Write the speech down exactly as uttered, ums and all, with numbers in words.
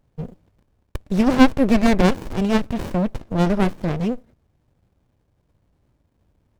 You have to give your best and you have to shoot all the horse turning.